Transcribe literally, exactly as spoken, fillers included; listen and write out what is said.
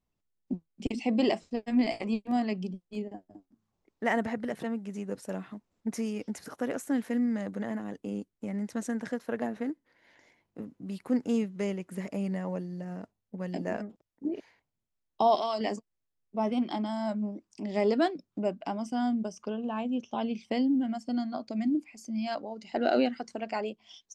انتي بتحبي الافلام القديمه ولا الجديده؟ لا انا بحب الافلام الجديده بصراحه. انتي انتي بتختاري اصلا الفيلم بناء على ايه؟ يعني انت مثلا داخله تتفرجي على الفيلم، بيكون ايه في بالك؟ زهقانه ولا ولا اه اه لا. بعدين انا غالبا ببقى مثلا بسكرول عادي، يطلع لي الفيلم مثلا لقطه منه، فحس ان هي واو دي حلوه قوي اروح اتفرج عليه.